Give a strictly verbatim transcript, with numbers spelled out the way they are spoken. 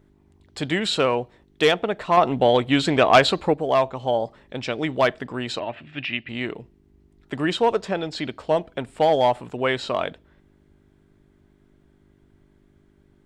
To do so, dampen a cotton ball using the isopropyl alcohol and gently wipe the grease off of the G P U. The grease will have a tendency to clump and fall off of the wayside.